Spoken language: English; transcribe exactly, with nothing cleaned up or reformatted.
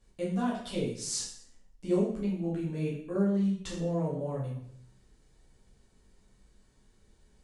In that case, the opening will be made early tomorrow morning.